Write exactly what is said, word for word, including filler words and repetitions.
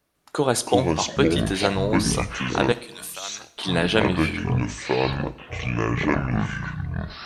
correspond par correspond petites par annonces petites avec une femme qu'il n'a jamais avec vue. une femme qu'il n'a jamais vue.